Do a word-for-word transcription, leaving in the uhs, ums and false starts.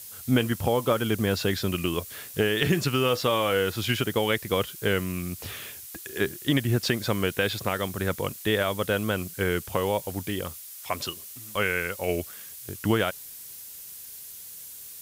Men vi prøver at gøre det lidt mere sexet, end det lyder. Øh, indtil videre, så, øh, så synes jeg, det går rigtig godt. Øhm, øh, en af de her ting, som Dasha snakker om på det her bånd, det er, hvordan man øh, prøver at vurdere fremtiden. Mm. Øh, og øh, du og jeg